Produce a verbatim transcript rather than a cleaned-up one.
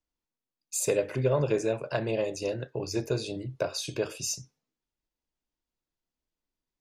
C'est la plus grande réserve amérindienne aux États-Unis par superficie.